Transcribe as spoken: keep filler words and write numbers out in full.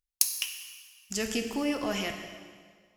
Jo Kikuyu ohero